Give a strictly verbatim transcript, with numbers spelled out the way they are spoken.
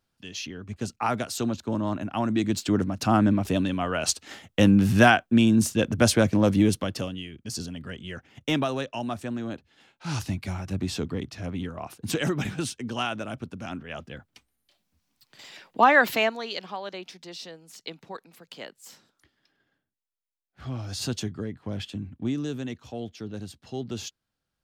this year because I've got so much going on and I want to be a good steward of my time and my family and my rest. And that means that the best way I can love you is by telling you this isn't a great year. And by the way, all my family went, oh, thank God, that'd be so great to have a year off. And so everybody was glad that I put the boundary out there. Why are family and holiday traditions important for kids? Oh, that's such a great question. We live in a culture that has pulled the